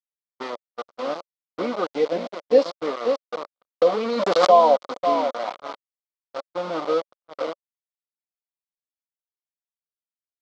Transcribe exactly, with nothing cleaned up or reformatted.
we were given this group. So we need to solve for B RAC. Remember,